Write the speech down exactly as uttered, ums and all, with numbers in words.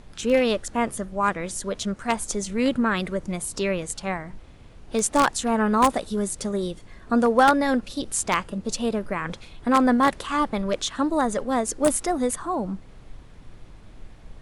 dreary expanse of waters which impressed his rude mind with mysterious terror. His thoughts ran on all that he was to leave, on the well-known peat stack and potato ground, and on the mud cabin which, humble as it was, was still his home.